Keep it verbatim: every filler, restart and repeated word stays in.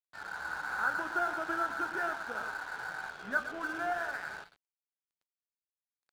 المطالبة بنفس الجبهة يقول لا